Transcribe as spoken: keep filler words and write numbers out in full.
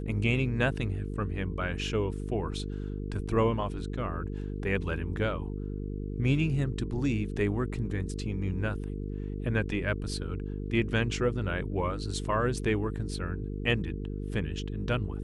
and gaining nothing from him by a show of force to throw him off his guard, they had let him go, meaning him to believe they were convinced he knew nothing, and that the episode, the adventure of the night, was, as far as they were concerned, ended, finished, and done with.